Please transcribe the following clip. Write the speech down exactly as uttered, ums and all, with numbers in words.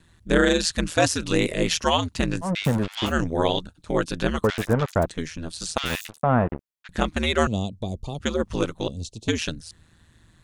There is confessedly a strong tendency in the modern world towards a democratic institution of society, accompanied or not by popular political institutions.